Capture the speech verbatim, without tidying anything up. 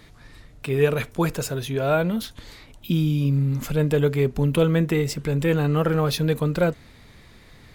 que dé respuestas a los ciudadanos, y frente a lo que puntualmente se plantea en la no renovación de contrato,